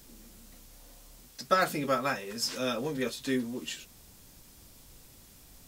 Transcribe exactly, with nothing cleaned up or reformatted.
The bad thing about that is uh, I won't be able to do which